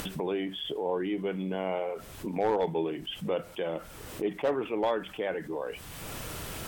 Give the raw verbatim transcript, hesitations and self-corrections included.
beliefs or even uh, moral beliefs, but uh, it covers a large category.